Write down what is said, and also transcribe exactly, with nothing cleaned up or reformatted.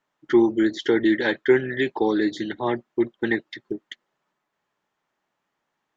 Trowbridge studied at Trinity College in Hartford, Connecticut.